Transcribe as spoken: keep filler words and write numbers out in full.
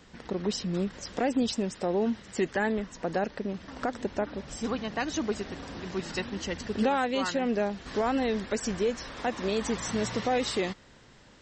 в кругу семьи, с праздничным столом, с цветами, с подарками. Как-то так вот. Сегодня также будете, будете отмечать? Какие да, вечером, да. Планы посидеть, отметить наступающие.